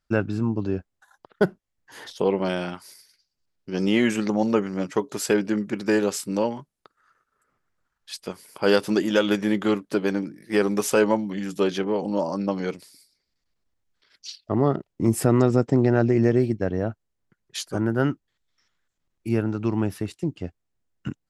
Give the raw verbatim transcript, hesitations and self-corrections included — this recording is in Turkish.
Bizi mi buluyor? Sorma ya. Ve niye üzüldüm onu da bilmiyorum. Çok da sevdiğim biri değil aslında ama. İşte hayatında ilerlediğini görüp de benim yanında saymam mı yüzde acaba onu anlamıyorum. Ama insanlar zaten genelde ileriye gider ya. İşte Sen neden yerinde durmayı seçtin ki?